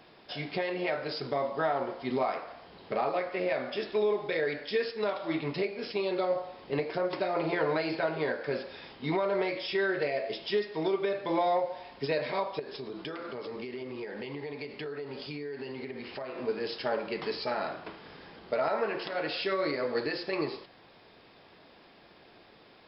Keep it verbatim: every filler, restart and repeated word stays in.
You can have this above ground if you like, but I like to have just a little buried, just enough where you can take this handle and it comes down here and lays down here, because you want to make sure that it's just a little bit below, because that helps it so the dirt doesn't get in here. And then you're going to get dirt into here, and then you're going to be fighting with this trying to get this on. But I'm going to try to show you where this thing is